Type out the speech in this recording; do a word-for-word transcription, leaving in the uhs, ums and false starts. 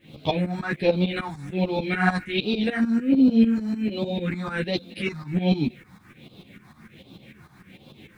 قومك من الظلمات إلى النور وذكرهم